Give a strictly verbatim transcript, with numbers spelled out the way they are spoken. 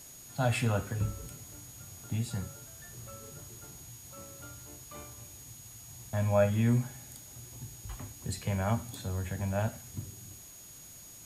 It's actually like pretty decent. N Y U just came out, so we're checking that.